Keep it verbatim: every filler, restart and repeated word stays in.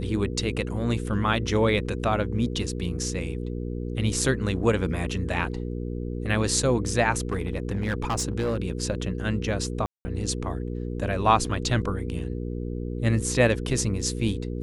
he would take it only for my joy at the thought of Mitya's being saved, and he certainly would have imagined that, and I was so exasperated at the mere possibility of such an unjust thought on his part that I lost my temper again, and instead of kissing his feet,